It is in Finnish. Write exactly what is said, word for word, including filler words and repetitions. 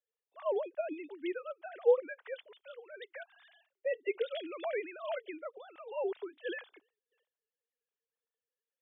Mä aloittaisin viitata tähän Hornet-keskusteluun, eli etsikö Sanna Marinin harkinta, kun hän lausuittelee